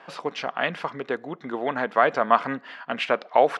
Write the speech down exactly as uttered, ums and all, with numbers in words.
Ausrutscher einfach mit der guten Gewohnheit weitermachen, anstatt auf